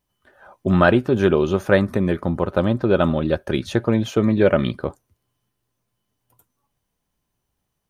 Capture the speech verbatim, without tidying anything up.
Un marito geloso fraintende il comportamento della moglie attrice con il suo miglior amico.